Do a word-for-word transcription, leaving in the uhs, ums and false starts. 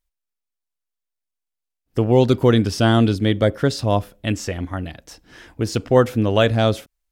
The World According to Sound is made by Chris Hoff and Sam Harnett, with support from the Lighthouse